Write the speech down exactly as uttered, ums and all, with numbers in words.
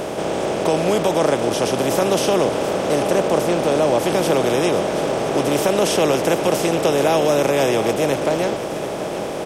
con muy pocos recursos, utilizando solo el tres por ciento del agua. Fíjense lo que le digo, utilizando solo el tres por ciento del agua de regadío que tiene España,